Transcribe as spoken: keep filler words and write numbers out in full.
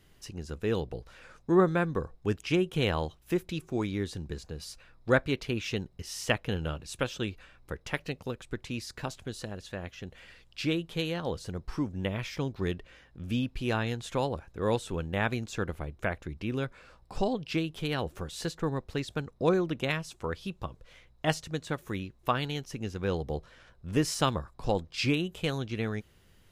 is available. Remember, with J K L, fifty-four years in business, reputation is second to none, especially for technical expertise, customer satisfaction. J K L is an approved National Grid V P I installer. They're also a Navien certified factory dealer. Call J K L for a system replacement, oil to gas for a heat pump. Estimates are free. Financing is available this summer. Call J K L Engineering.